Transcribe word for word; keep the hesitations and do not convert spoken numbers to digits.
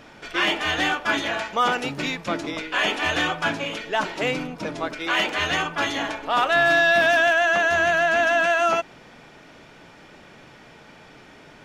Ay, jaleo pa' allá. Maniquí pa' aquí. Ay, jaleo pa' aquí. La gente pa' aquí. Ay, jaleo pa' allá. Jaleo.